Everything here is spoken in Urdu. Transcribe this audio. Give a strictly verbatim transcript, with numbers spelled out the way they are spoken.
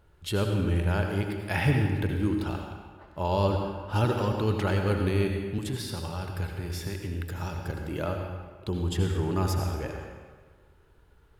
جب میرا ایک اہم انٹرویو تھا اور ہر آٹو ڈرائیور نے مجھے سوار کرنے سے انکار کر دیا تو مجھے رونا سا آ گیا۔